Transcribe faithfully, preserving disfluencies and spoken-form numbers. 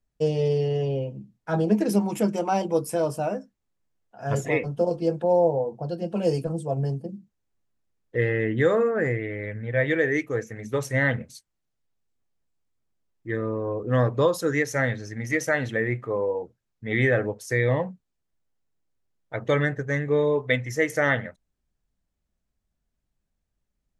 Eh, a mí me interesó mucho el tema del boxeo, ¿sabes? Eh, Así, ¿cuánto tiempo, cuánto tiempo le dedicas usualmente? eh, yo, eh, mira, yo le dedico desde mis doce años. Yo, no, doce o diez años, desde mis diez años le dedico mi vida al boxeo. Actualmente tengo veintiséis años.